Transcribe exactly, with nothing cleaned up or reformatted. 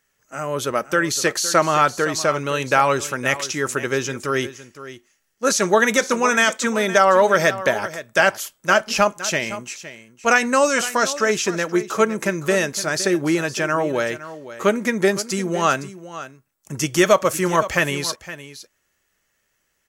oh, it was about thirty-six some odd, thirty-seven million dollars for next year for Division three. Listen, we're going to get the one and a half, two million dollar overhead back. That's not chump change. But I know there's frustration that we couldn't convince, and I say we in a general way, couldn't convince D one to give up a few more pennies.